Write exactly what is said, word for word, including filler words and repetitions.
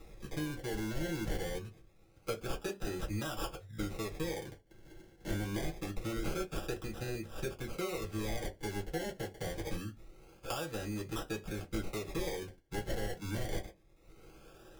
painful man God that the stickers must be fulfilled. In the Matthew twenty-six, fifty-three, fifty-four draft of the rhetorical question, how then would the scriptures be fulfilled without must?